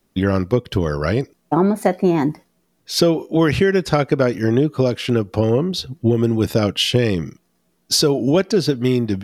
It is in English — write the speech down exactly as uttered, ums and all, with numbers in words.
You're on book tour, right? Almost at the end. So we're here to talk about your new collection of poems, Woman Without Shame. So what does it mean to